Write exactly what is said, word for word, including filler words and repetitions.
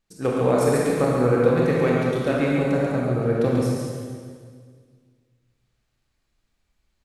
Lo que voy a hacer es que cuando lo retome te cuento. Tú también cuéntame cuando lo retomes.